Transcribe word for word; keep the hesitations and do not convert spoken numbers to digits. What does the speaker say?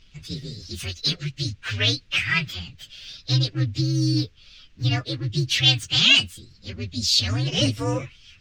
T V. He's like, it would be great content, and it would be, you know, it would be transparency. It would be showing people